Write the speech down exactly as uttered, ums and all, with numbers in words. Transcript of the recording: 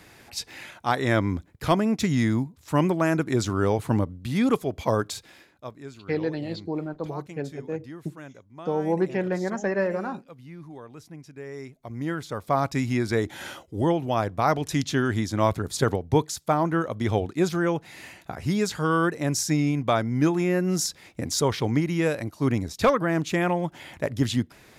I am coming to you from the land of Israel, from a beautiful part of Israel. खेलने नहीं है school में तो बहुत खेलते थे तो वो भी खेल लेंगे ना सही रहेगा ना of you who are listening today, Amir Tsarfati, he is a worldwide Bible teacher. He's an author of several books, founder of Behold Israel. Uh, he is heard and seen by millions in social media, including his Telegram channel that gives you